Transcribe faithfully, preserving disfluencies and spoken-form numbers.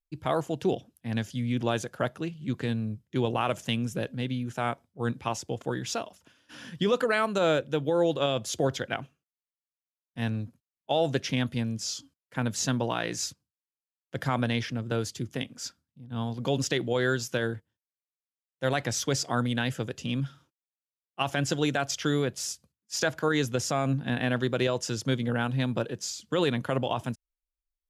a powerful tool. And if you utilize it correctly, you can do a lot of things that maybe you thought weren't possible for yourself. You look around the, the world of sports right now, and all the champions kind of symbolize the combination of those two things. You know, the Golden State Warriors, they're they're like a Swiss Army knife of a team. Offensively, that's true. It's Steph Curry is the sun, and, and everybody else is moving around him, but it's really an incredible offense.